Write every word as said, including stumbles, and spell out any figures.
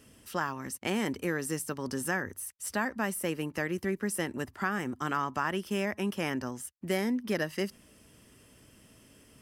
flowers, and irresistible desserts. Start by saving thirty-three percent with Prime on all body care and candles. Then get a fifty